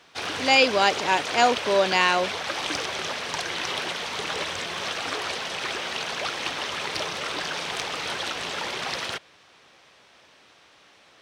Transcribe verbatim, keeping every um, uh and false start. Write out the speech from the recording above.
Play white at L four now.